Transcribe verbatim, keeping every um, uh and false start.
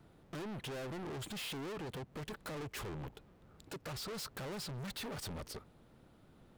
أمۍ ड्رایورن اوس نہٕ شیٚیو رٮ۪تو پٮ۪ٹھٕ کلہٕ چھوٚلمُت تہٕ تس ٲس کلس مچھ وژھمژٕ.